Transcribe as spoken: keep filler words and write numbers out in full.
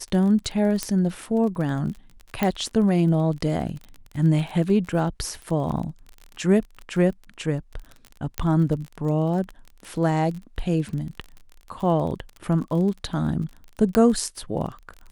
stone terrace in the foreground catch the rain all day, and the heavy drops fall, drip, drip, drip, upon the broad, flagged pavement, called, from old time, the Ghost's Walk,